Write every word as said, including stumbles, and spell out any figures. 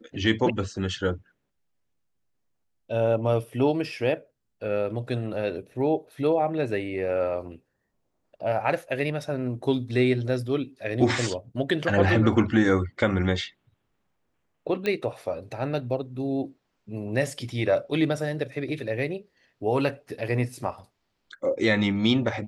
جي بوب بس مش راب. آه ما فلو مش راب. آه ممكن آه فلو فلو عامله زي آه آه، عارف اغاني مثلا كولد بلاي، الناس دول اغانيهم اوف، حلوه، ممكن تروح انا بحب برضو. كول بلاي قوي، كمل ماشي. كولد بلاي تحفه. انت عندك برضو ناس كتيره، قول لي مثلا انت بتحب ايه في الاغاني واقول لك اغاني تسمعها. يعني مين بحب